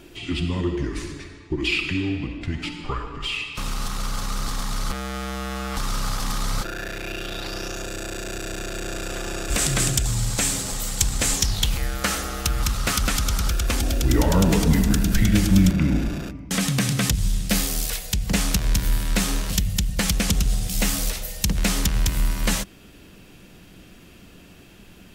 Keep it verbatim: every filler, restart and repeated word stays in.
is not a gift, but a skill that takes practice. We are what we repeatedly do.